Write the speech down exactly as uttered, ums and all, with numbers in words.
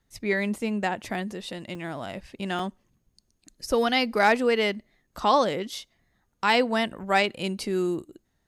experiencing that transition in your life, you know? So when I graduated college, I went right into